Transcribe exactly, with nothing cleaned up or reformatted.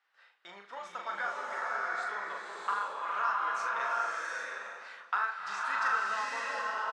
И не просто показывать какую сторону, а радоваться этому. А действительно наоборот.